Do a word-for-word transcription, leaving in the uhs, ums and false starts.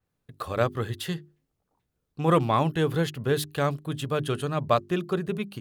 ଖରାପ ରହିଛି? ମୋର ମାଉଣ୍ଟ ଏଭରେଷ୍ଟ ବେସ୍ କ୍ୟାମ୍ପକୁ ଯିବା ଯୋଜନା ବାତିଲ କରିଦେବି କି?